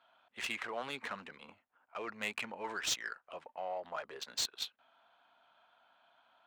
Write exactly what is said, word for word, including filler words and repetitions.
If he could only come to me, I would make him overseer of all my businesses.